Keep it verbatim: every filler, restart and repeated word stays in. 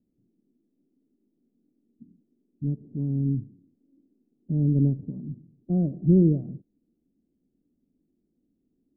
Next one. And the next one. All right, here we are.